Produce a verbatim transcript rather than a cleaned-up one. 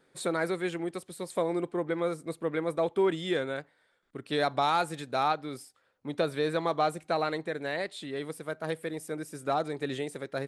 tradicionais eu vejo muitas pessoas falando no problemas, nos problemas da autoria, né? Porque a base de dados, muitas vezes, é uma base que está lá na internet, e aí você vai estar referenciando esses dados, a inteligência vai estar